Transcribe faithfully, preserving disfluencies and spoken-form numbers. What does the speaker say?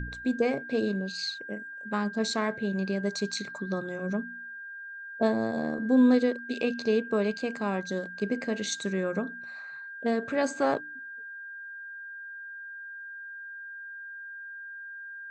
Bir de peynir. Eee, ben kaşar peyniri ya da çeçil kullanıyorum. Eee, bunları bir ekleyip böyle kek harcı gibi karıştırıyorum. Eee, pırasa